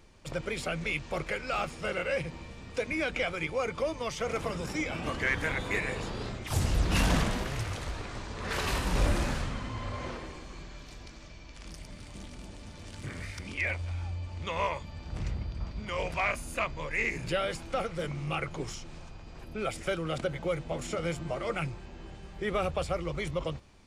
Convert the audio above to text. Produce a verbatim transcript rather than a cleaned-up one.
Deprisa en mí porque la aceleré. Tenía que averiguar cómo se reproducía. ¿A qué te refieres? ¡Mierda! ¡No! ¡No vas a morir! Ya es tarde, Marcus. Las células de mi cuerpo se desmoronan. Y va a pasar lo mismo con...